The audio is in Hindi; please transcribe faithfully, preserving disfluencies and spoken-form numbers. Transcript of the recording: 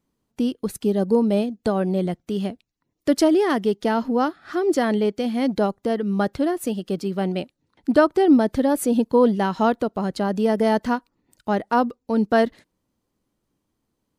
उसकी रगों में दौड़ने लगती है। तो चलिए आगे क्या हुआ हम जान लेते हैं डॉक्टर मथुरा सिंह के जीवन में। डॉक्टर मथुरा सिंह को लाहौर तो पहुंचा दिया गया था और अब उन पर